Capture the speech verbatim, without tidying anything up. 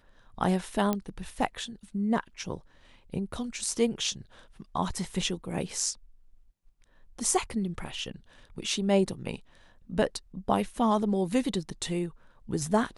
I have found the perfection of natural, in contradistinction from artificial grace. The second impression which she made on me, but by far the more vivid of the two, was that